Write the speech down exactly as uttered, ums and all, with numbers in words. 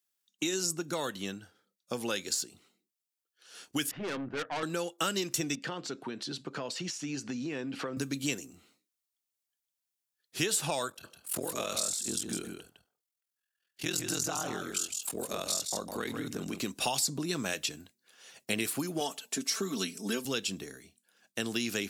is the guardian of legacy. With him, there are no unintended consequences because he sees the end from the beginning. His heart for us is good. His desires for us are greater than we can possibly imagine. And if we want to truly live legendary and leave a